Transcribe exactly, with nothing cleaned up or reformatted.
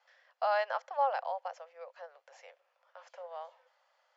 uh and after a while like all parts of Europe kind of look the same after a while